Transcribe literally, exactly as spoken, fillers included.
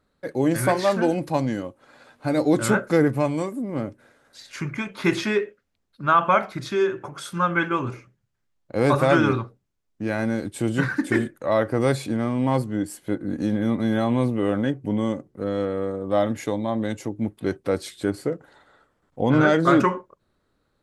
O Evet insanlar da işte. onu tanıyor. Hani o çok Evet. garip, anladın mı? Çünkü keçi ne yapar? Keçi kokusundan belli olur. Evet Az önce abi. öldürdüm. Yani çocuk çocuk arkadaş inanılmaz bir spe- inan- inanılmaz bir örnek. Bunu e, vermiş olman beni çok mutlu etti açıkçası. Onun Evet. Ben harici çok